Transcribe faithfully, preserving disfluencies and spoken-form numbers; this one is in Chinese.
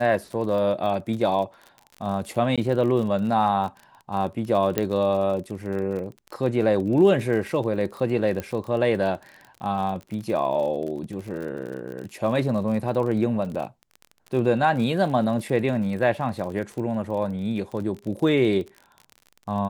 在所有的呃比较呃权威一些的论文呐啊，比较这个就是科技类，无论是社会类、科技类的、社科类的啊，比较就是权威性的东西，它都是英文的，对不对？那你怎么能确定你在上小学、初中的时候，你以后就不会啊、